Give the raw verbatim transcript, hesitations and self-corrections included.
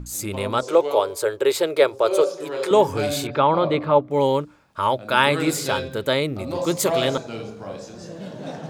सिनेमांतलो concentration कॅम्पाचो इतलो हळशिकावणो देखाव पळोवन हांव कांय दीस शांततायेन न्हिदूंकच शकलें ना.